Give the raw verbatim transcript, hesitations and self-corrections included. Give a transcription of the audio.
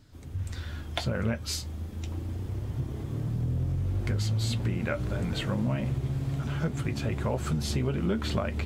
So let's get some speed up then this runway and hopefully take off and see what it looks like.